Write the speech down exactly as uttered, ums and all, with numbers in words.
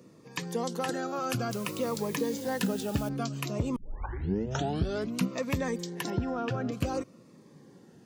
Talk all they want, I don't care what they say, cause your matter. Now you every night, and you are one the guy.